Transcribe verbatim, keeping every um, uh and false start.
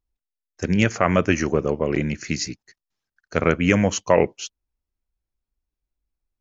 Tenia fama de jugador valent i físic, que rebia molts colps.